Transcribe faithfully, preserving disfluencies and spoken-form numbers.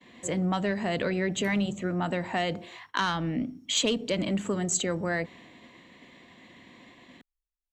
in motherhood or your journey through motherhood um, shaped and influenced your work?